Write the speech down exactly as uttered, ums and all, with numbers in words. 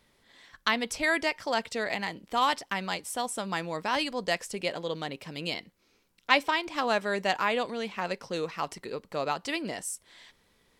I'm a tarot deck collector and I thought I might sell some of my more valuable decks to get a little money coming in. I find, however, that I don't really have a clue how to go, go about doing this.